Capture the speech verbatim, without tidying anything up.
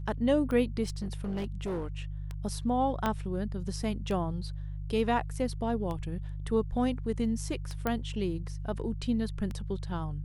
At no great distance from Lake George, a small affluent of the Saint John's gave access by water to a point within six French leagues of Outina's principal town.